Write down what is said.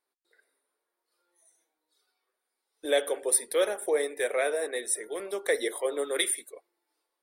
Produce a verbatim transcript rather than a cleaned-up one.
La compositora fue enterrada en el segundo callejón honorífico.